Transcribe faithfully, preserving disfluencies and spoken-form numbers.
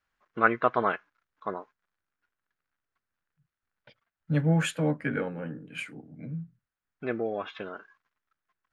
成り立たないかな。寝坊したわけではないんでしょう。寝坊はしてない。